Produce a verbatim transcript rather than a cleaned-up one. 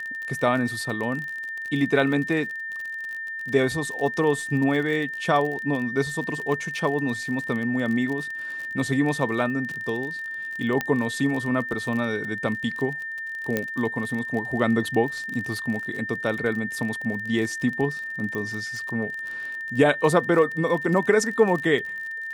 que estaban en su salón. Y literalmente de esos otros nueve chavos, no, de esos otros ocho chavos nos hicimos también muy amigos. Nos seguimos hablando entre todos. Y luego conocimos a una persona de, de Tampico, como lo conocimos como jugando Xbox. Y entonces como que en total realmente somos como diez tipos. Entonces es como... ya, o sea, pero no, no creas que como que